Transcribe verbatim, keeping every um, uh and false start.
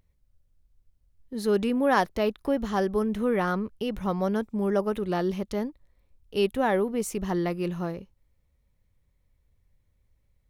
যদি মোৰ আটাইতকৈ ভাল বন্ধু ৰাম এই ভ্ৰমণত মোৰ লগত ওলালহেঁতেন। এইটো আৰু বেছি ভাল লাগিল হয়।